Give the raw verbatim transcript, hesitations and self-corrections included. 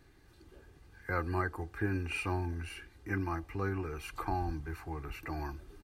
Add Michael Penn's songs in my playlist Calm Before the Storm.